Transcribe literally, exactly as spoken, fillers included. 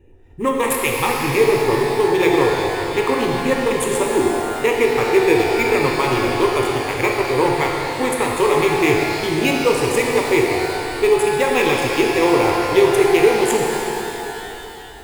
No gaste más dinero en productos milagrosos. Mejor invierta en su salud, ya que el paquete de fibra nopal y las gotas Vitagrasa Toronja cuestan solamente quinientos sesenta pesos. Pero si llama en la siguiente hora y obsequiaremos un